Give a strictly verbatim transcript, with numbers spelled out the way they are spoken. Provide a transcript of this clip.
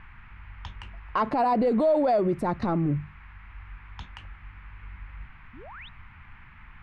Akara dey go well with akamu.